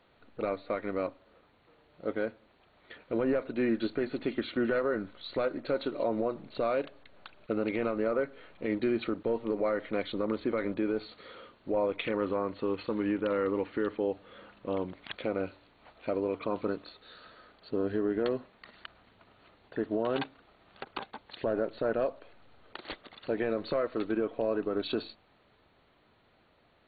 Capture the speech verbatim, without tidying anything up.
that I was talking about. Okay. And what you have to do, you just basically take your screwdriver and slightly touch it on one side, and then again on the other, and you can do these for both of the wire connections. I'm going to see if I can do this while the camera's on, so some of you that are a little fearful um, kind of have a little confidence. So here we go. Take one, slide that side up. Again, I'm sorry for the video quality, but it's just